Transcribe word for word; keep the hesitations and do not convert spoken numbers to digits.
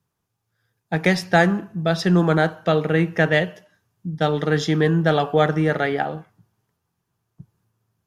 Aquest any va ser nomenat pel rei cadet del regiment de la Guàrdia Reial.